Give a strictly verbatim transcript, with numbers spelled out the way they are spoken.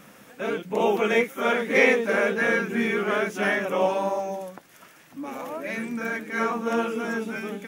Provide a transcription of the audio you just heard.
Het bovenlicht vergeten, de vuren zijn rood. Maar in de kelder is een